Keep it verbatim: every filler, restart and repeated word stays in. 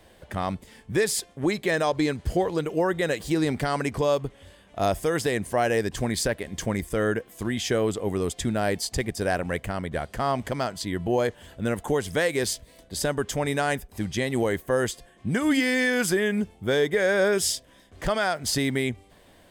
dot com. This weekend, I'll be in Portland, Oregon at Helium Comedy Club. Uh, Thursday and Friday, the twenty-second and twenty-third. Three shows over those two nights. Tickets at adam ray comedy dot com. Come out and see your boy. And then, of course, Vegas, December twenty-ninth through January first. New Year's in Vegas. Come out and see me.